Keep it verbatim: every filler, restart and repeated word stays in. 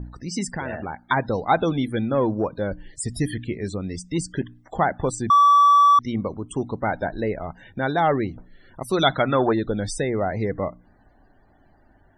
This is kind yeah. of like adult. I don't even know what the certificate is on this. This could quite possibly be, but we'll talk about that later. Now, Lowry, I feel like I know what you're going to say right here, but